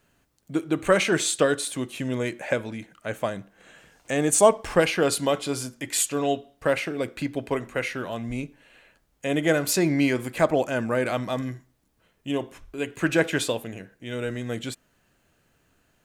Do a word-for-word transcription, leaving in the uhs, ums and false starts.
the, the pressure starts to accumulate heavily, I find. And it's not pressure as much as external pressure, like people putting pressure on me. And again, I'm saying me with the capital M, right? I'm, I'm, you know, like project yourself in here. You know what I mean? Like just